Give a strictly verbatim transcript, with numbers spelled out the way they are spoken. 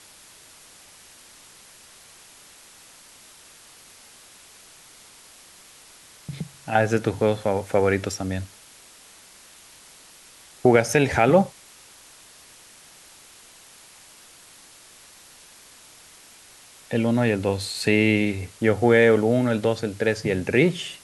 Ah, es de tus juegos fav- favoritos también. ¿Jugaste el Halo? El uno y el dos. Sí, yo jugué el uno, el dos, el tres y el Reach.